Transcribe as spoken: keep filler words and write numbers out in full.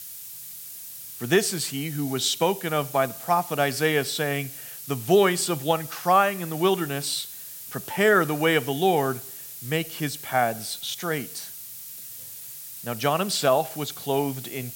For this is he who was spoken of by the prophet Isaiah, saying, the voice of one crying in the wilderness, prepare the way of the Lord, make his paths straight. Now John himself was clothed in